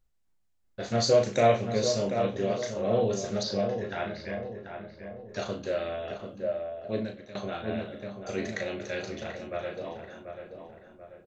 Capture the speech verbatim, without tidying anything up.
ففي نفس الوقت تعرف القصة وتقضي وقت فراغ، بس في نفس الوقت تتعلم يعني، تاخد ودنك بتاخد على طريقة الكلام بتاعتهم، بتاعت البلد أو